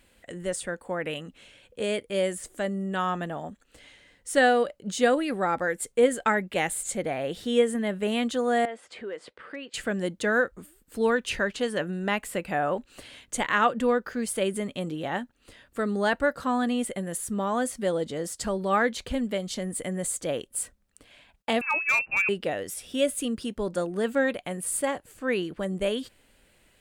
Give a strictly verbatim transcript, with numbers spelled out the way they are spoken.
this recording. It is phenomenal. So Joey Roberts is our guest today. He is an evangelist who has preached from the dirt floor churches of Mexico to outdoor crusades in India, from leper colonies in the smallest villages to large conventions in the States. Everywhere he goes, he has seen people delivered and set free when they